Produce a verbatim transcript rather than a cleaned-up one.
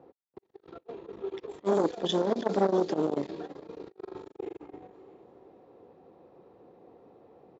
Вот, пожелай доброго утра мне.